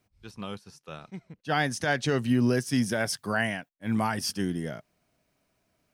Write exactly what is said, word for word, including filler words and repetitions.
Just noticed that. Giant statue of Ulysses S. Grant in my studio.